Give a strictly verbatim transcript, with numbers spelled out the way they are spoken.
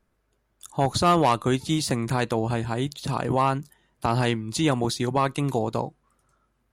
學生話佢知盛泰道係喺柴灣，但係唔知有冇小巴經嗰度